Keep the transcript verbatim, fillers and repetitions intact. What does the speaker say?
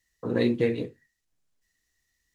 ولا إيه الدنيا؟